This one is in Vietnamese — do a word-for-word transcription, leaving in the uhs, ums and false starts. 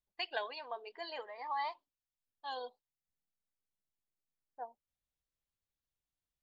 tích lũy nhưng mà mình cứ liều đấy thôi ấy. Ừ. Rồi.